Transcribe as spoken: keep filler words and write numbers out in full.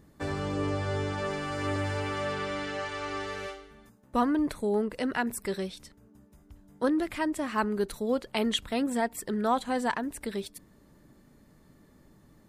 Bombendrohung im Amtsgericht. Unbekannte haben gedroht, einen Sprengsatz im Nordhäuser Amtsgericht